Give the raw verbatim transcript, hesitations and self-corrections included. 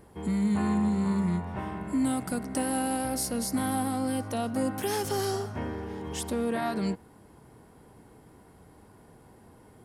М-м-м. Но когда осознал, это был провал, что рядом